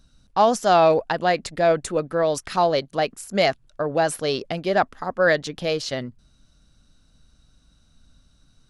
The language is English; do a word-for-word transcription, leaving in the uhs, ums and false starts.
Also, I'd like to go to a girls' college like Smith or Wesley and get a proper education.